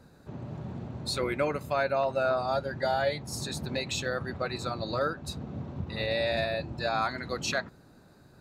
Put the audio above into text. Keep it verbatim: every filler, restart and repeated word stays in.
So we notified all the other guides just to make sure everybody's on alert, and uh, I'm gonna go check